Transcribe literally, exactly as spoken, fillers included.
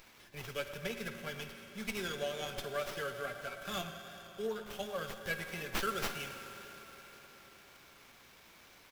And if you'd like to make an appointment, you can either log on to russ sierra direct dot com or call our dedicated service team